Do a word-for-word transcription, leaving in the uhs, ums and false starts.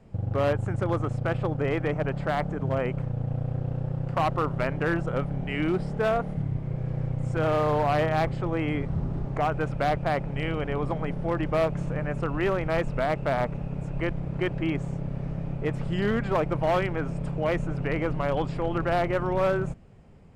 But since it was a special day, they had attracted like proper vendors of new stuff. So I actually got this backpack new, and it was only forty bucks, and it's a really nice backpack. It's a good good piece. It's huge, like the volume is twice as big as my old shoulder bag ever was.